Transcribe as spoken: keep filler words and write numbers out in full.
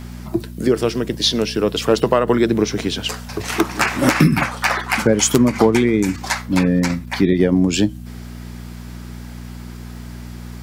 διορθώσουμε και τις συνοσυρότητες. Ευχαριστώ πάρα πολύ για την προσοχή σας. Ευχαριστούμε πολύ, ε, κύριε Γιαμούζη.